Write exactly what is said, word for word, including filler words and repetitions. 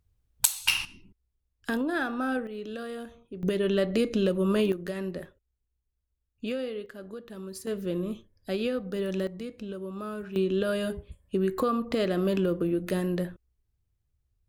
Anga ma ori loyo i bedo ladit lobo me Uganda, Yoweri Kaguta Museveni aye obedo ladit lobo ma ori loyo i wi kom tela me lobo Uganda.